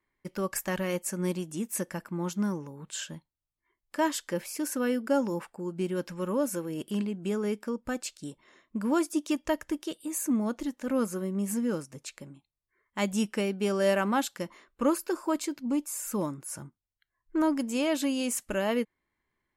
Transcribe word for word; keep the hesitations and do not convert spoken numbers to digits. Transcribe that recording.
Цветок старается нарядиться как можно лучше. Кашка всю свою головку уберет в розовые или белые колпачки. Гвоздики так-таки и смотрят розовыми звездочками. А дикая белая ромашка просто хочет быть солнцем. Но где же ей справиться